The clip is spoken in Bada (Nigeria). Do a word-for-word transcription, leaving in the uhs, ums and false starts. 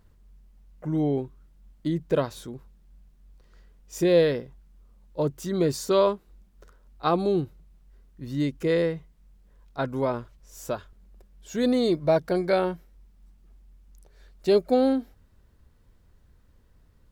Klo itrasu se otimeso amu wieke adua sa suini bakanga cekung